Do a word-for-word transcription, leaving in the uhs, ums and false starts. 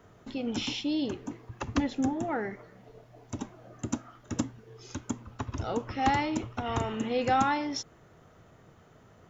Fucking sheep. There's more. Okay. Um. Hey guys.